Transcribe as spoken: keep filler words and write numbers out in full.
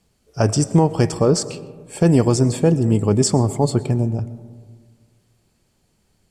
À Dietmar-Petrosk, Fanny Rosenfeld émigre dès son enfance au Canada.